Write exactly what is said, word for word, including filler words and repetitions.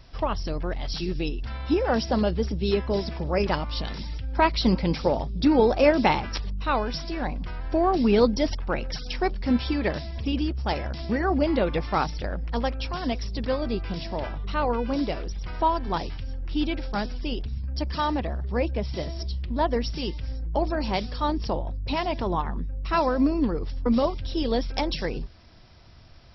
crossover S U V. Here are some of this vehicle's great options: traction control, dual airbags, power steering, four-wheel disc brakes, trip computer, C D player, rear window defroster, electronic stability control, power windows, fog lights, heated front seats, tachometer, brake assist, leather seats, overhead console, panic alarm, power moonroof, remote keyless entry.